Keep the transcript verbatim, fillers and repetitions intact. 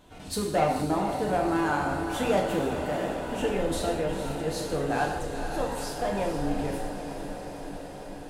cudowną, która ma przyjaciółkę, żyją sobie od dwudziestu lat. To wspaniali ludzie.